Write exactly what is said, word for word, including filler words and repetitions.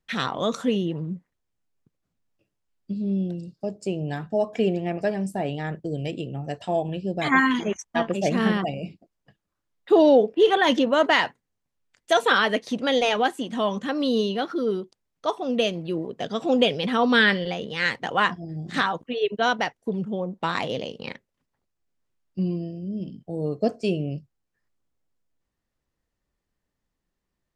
ขาวก็ครีมอืมก็จริงนะเพราะว่าครีมยังไงมันก็ยังใส่งานอื่นได้อีกเนาะแต่ทองนี่คือแบบใช่ใช่เอาไปใส่ใช่งานไหนถูกพี่ก็เลยคิดว่าแบบเจ้าสาวอาจจะคิดมันแล้วว่าสีทองถ้ามีก็คือก็คงเด่นอยู่แต่ก็คงเด่นไม่เท่ามันอะไรเงี้ยแต่ว่าอืขามวครีมก็แบบคุมโทนไปอะไรเงี้ยอืมเออก็จริง